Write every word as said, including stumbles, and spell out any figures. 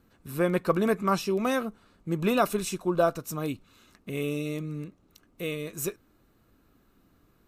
ומקבלים את מה שהוא אומר, מבלי להפעיל שיקול דעת עצמאי. זה...